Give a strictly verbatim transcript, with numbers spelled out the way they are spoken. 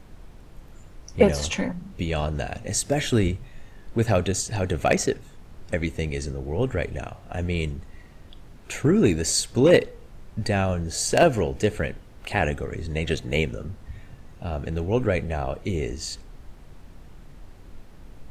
You it's know, true. Beyond that, especially with how dis- how divisive everything is in the world right now. I mean, truly the split down several different categories, and they just name them, um, in the world right now is